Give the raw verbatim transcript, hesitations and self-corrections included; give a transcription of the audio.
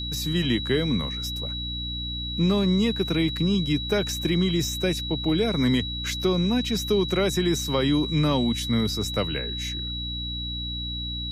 с великое множество. Но некоторые книги так стремились стать популярными, что начисто утратили свою научную составляющую.